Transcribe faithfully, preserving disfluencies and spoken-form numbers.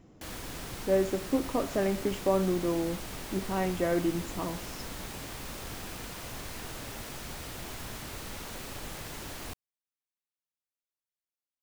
There is a food court selling Fishball Noodle behind Geraldine's house.